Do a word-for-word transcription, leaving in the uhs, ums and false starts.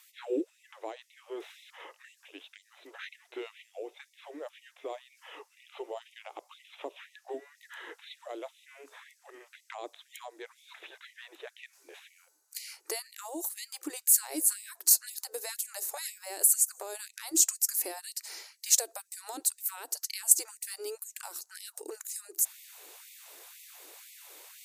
Jo, inwieweit dieses möglich? Da müssen bestimmte Voraussetzungen erfüllt sein, wie zum Beispiel eine Abrissverfügung zu erlassen. Und dazu haben wir noch viel zu wenig Erkenntnisse. Denn auch wenn die Polizei sagt, nach der Bewertung der Feuerwehr ist das Gebäude einsturzgefährdet, die Stadt Bad Pyrmont wartet erst die notwendigen Gutachten ab und kommt